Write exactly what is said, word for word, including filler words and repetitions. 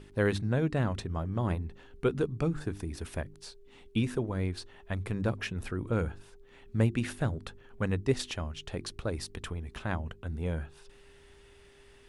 There is no doubt in my mind but that both of these effects, ether waves and conduction through Earth, may be felt when a discharge takes place between a cloud and the Earth.